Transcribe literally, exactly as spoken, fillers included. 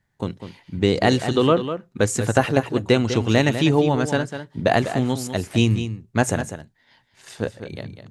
بألف دولار بس فتح لك قدامه شغلانة فيه هو مثلا بألف ونص ألفين مثلا. ف يعني